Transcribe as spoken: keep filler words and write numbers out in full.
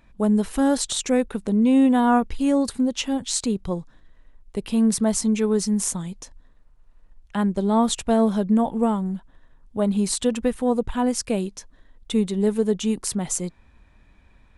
When the first stroke of the noon hour pealed from the church steeple, the king's messenger was in sight, and the last bell had not rung when he stood before the palace gate to deliver the duke's message.